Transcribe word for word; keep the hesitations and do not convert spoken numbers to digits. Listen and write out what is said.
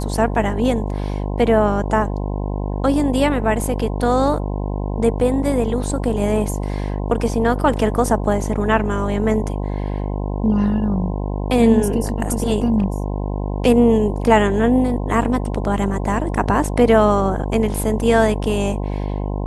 usar para bien. Pero ta, hoy en día me parece que todo depende del uso que le des, porque si no cualquier cosa puede ser un arma, obviamente. Claro. En, es que es una cosa sí, tenaz. En, claro, no en arma tipo para matar, capaz, pero en el sentido de que